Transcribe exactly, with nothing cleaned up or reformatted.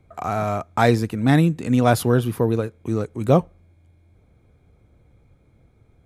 uh, Isaac and Manny, any last words before we let we let we go?